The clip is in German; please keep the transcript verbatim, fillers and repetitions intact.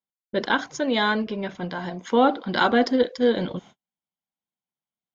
Mit achtzehn Jahren ging er von daheim fort und arbeitete in unterschiedlichen